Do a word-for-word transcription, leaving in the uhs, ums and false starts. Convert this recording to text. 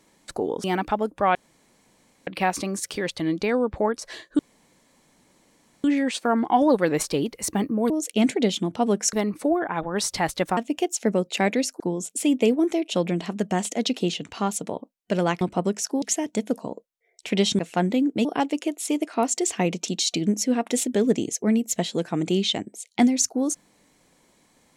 schools. Indiana Public Broadcasting's Kirsten Adair reports Hoosiers from all over the state spent more and traditional public schools than four hours testifying. Advocates for both charter schools say they want their children to have the best education possible, but a lack of public schools makes that difficult. Traditional funding makes advocates say the cost is high to teach students who have disabilities or need special accommodations, and their schools